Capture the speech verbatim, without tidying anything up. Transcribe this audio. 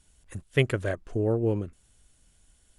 And think of that poor woman.